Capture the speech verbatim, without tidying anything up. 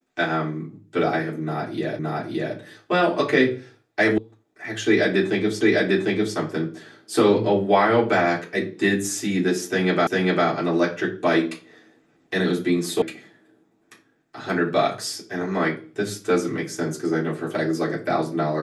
Um, but I have not yet, not yet. Well, okay, I w actually, I did think of see, I did think of something. So, a while back, I did see this thing about thing about an electric bike, and it was being sold like a hundred bucks, and I'm like, this doesn't make sense because I know for a fact it's like a thousand dollars.